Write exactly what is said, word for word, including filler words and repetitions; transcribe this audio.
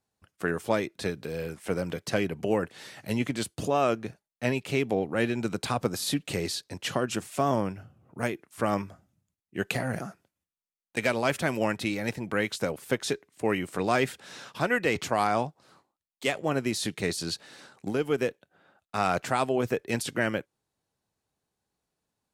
for your flight to uh, for them to tell you to board, and you could just plug any cable right into the top of the suitcase and charge your phone right from your carry-on. They got a lifetime warranty. Anything breaks, they'll fix it for you for life. one hundred day trial. Get one of these suitcases. Live with it. Uh, travel with it. Instagram it.